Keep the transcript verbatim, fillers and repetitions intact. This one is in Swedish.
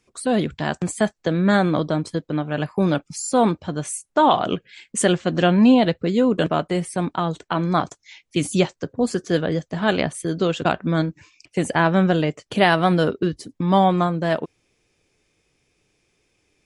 också har gjort det här, att den sätter män och den typen av relationer på sån pedestal istället för att dra ner det på jorden. Bara, det är som allt annat. Det finns jättepositiva, jättehärliga sidor såklart, men det finns även väldigt krävande och utmanande och